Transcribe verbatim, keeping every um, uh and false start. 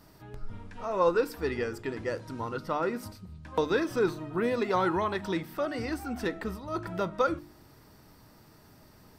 Oh well, this video is gonna get demonetized. Well, this is really ironically funny, isn't it? Cause look, the boat